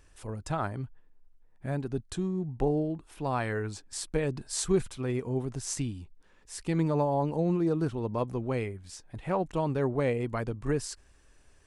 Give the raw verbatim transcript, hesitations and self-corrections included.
for a time, and the two bold flyers sped swiftly over the sea, skimming along only a little above the waves, and helped on their way by the brisk